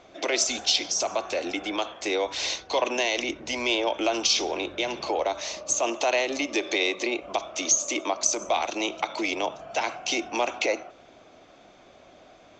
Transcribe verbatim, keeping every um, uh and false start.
Presicci, Sabatelli, Di Matteo, Corneli, Di Meo, Lancioni e ancora Santarelli, De Petri, Battisti, Max Barni, Aquino, Tacchi, Marchetti.